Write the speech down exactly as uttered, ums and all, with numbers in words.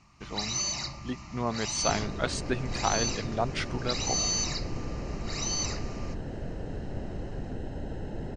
liegt nur mit seinem östlichen Teil im Landstuhler Bruch.